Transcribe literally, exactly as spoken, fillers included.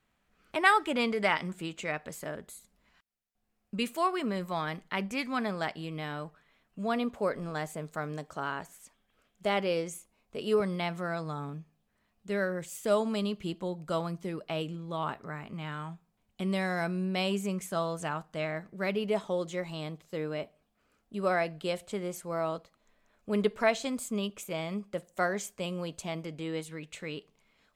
And I'll get into that in future episodes. Before we move on, I did want to let you know one important lesson from the class. That is that you are never alone. There are so many people going through a lot right now. And there are amazing souls out there ready to hold your hand through it. You are a gift to this world. When depression sneaks in, the first thing we tend to do is retreat.